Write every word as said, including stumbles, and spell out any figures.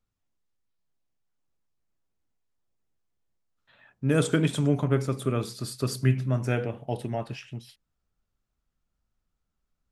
Ne, es gehört nicht zum Wohnkomplex dazu, das, das, das mietet man selber automatisch.